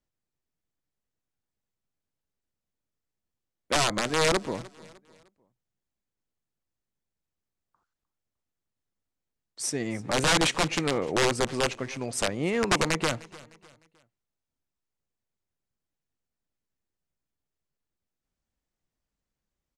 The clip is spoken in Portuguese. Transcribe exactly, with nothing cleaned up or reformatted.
Ah, maneiro, pô. Sim, mas aí eles continuam. Os episódios continuam saindo? Como é que é?